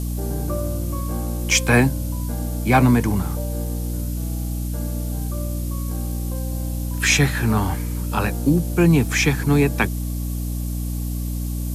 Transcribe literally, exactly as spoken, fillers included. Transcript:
Čte Jan Meduna. Všechno, ale úplně všechno je tak